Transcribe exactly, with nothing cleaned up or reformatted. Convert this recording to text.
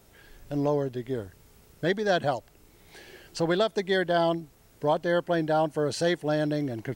and lowered the gear. Maybe that helped. So we left the gear down, brought the airplane down for a safe landing, and